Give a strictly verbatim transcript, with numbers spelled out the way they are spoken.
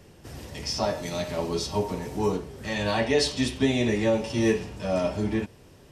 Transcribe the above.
excite me like I was hoping it would. And I guess just being a young kid uh, who didn't